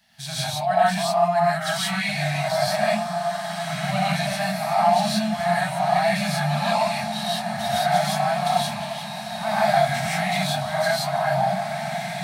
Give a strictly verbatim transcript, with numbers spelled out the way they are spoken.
This is the largest online registry in the U S A, with more than ten thousand medical items and millions of satisfied customers. I have been treating some pets in my home.